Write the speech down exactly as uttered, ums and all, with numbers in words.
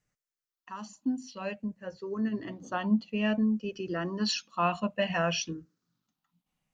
Erstens sollten Personen entsandt werden, die die Landessprache beherrschen.